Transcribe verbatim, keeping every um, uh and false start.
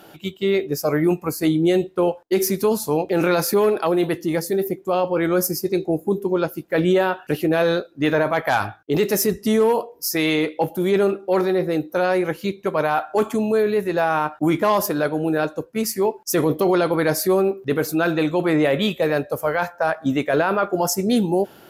Iquique desarrolló un procedimiento exitoso en relación a una investigación efectuada por el O S siete en conjunto con la Fiscalía Regional de Tarapacá. En este sentido, se obtuvieron órdenes de entrada y registro para ocho inmuebles de la, ubicados en la comuna de Alto Hospicio. Se contó con la cooperación de personal del G O P E de Arica, de Antofagasta y de Calama, como asimismo